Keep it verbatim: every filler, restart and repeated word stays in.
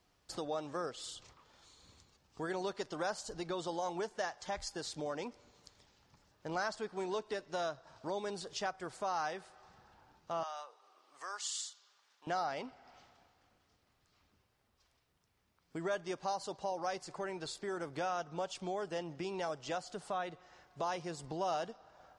It's the one verse. We're going to look at the rest that goes along with that text this morning. And last week when we looked at the Romans chapter five, uh, verse nine, we read the Apostle Paul writes, according to the Spirit of God, much more than being now justified by His blood,